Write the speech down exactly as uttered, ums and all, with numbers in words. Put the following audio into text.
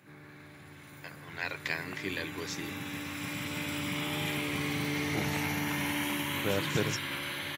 Un arcángel, algo así. Espera, espera.